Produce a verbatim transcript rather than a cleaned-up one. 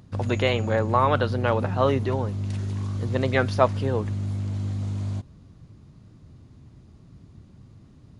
of the game where Llama doesn't know what the hell he's doing. He's gonna get himself killed.